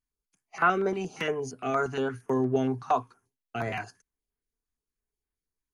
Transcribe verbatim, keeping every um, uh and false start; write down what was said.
“How many hens are there for one cock?” I asked.